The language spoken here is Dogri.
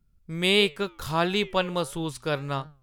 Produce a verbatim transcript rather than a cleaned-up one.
में इक खाल्लीपन मसूस करनां।